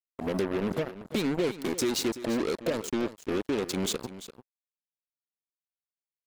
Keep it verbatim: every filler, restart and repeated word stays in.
我们的文化并未给这些孤儿灌输合作的精神。